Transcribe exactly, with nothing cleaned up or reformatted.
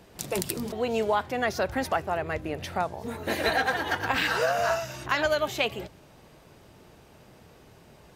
Thank you. When you walked in, I saw the principal. I thought I might be in trouble. I'm a little shaky.